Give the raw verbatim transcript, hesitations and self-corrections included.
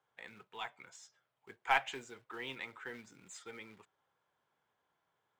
in the blackness, with patches of green and crimson swimming before.